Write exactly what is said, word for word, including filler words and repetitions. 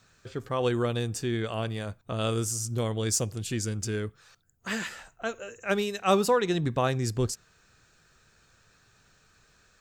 I should probably run into Anya. Uh, this is normally something she's into. I, I, I mean, I was already going to be buying these books